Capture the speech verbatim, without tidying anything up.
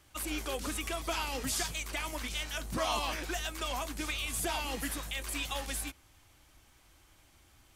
Go, cause he can bow. We shut it down when we enter pro. Let them know how we do it in South. We took F C overseas.